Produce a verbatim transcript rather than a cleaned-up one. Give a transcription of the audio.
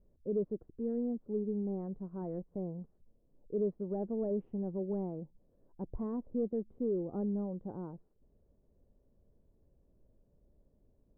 It is experience leading man to higher things. It is the revelation of a way, a path hitherto unknown to us.